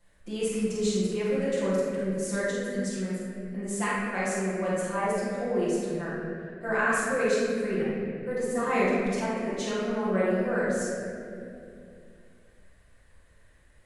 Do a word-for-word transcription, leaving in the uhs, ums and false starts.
These conditions give her the choice between the surgeon's instruments and the sacrificing of what's highest and holiest to her, her aspiration for freedom, her desire to protect the children already hers.